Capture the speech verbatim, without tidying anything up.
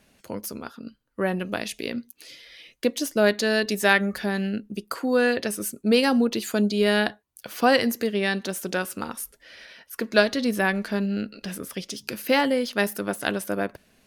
Sprung zu machen. Random Beispiel. Gibt es Leute, die sagen können, wie cool, das ist mega mutig von dir, voll inspirierend, dass du das machst. Es gibt Leute, die sagen können, das ist richtig gefährlich, weißt du, was alles dabei